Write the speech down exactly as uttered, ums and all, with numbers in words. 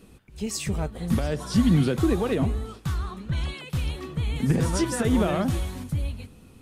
Qu'est-ce que tu racontes? Bah Steve il nous a tout dévoilé hein. Steve ça y va hein.